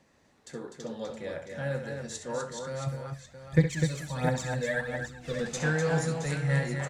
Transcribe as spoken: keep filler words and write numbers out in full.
to, to look at, kind of the historic stuff, pictures of flies in there, the materials that they had.